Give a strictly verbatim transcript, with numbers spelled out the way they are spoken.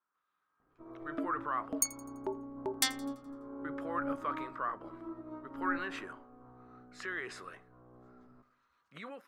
Report a problem. Report a fucking problem. Report an issue. Seriously. You will